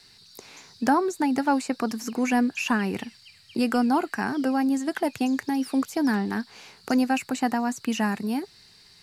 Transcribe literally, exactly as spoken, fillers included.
Dom znajdował się pod wzgórzem Shire. Jego norka była niezwykle piękna i funkcjonalna, ponieważ posiadała spiżarnię,